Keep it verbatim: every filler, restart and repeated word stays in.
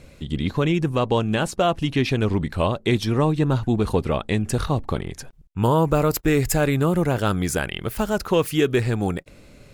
گیری کنید و با نصب اپلیکیشن روبیکا اجرای محبوب خود را انتخاب کنید. ما برات بهترینا رو رقم میزنیم، فقط کافیه بهمون